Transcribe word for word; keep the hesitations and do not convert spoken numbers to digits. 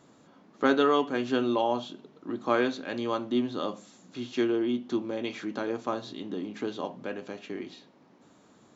federal pension laws requires anyone deems a fiduciary to manage retirement funds in the interests of beneficiaries